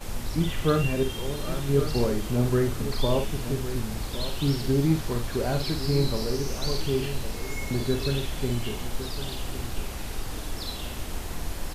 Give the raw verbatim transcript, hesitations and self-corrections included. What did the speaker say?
Each firm had its own army of boys, numbering from twelve to fifteen, whose duties were to ascertain the latest quotations in the different exchanges.